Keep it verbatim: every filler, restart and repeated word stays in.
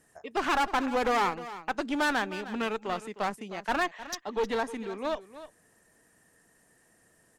Itu harapan gue doang. Atau gimana nih menurut lo situasinya? Karena gue jelasin dulu.